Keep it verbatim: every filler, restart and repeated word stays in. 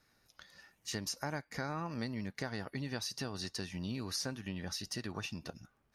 James Alaka mène une carrière universitaire aux États-Unis au sein de l'université de Washington.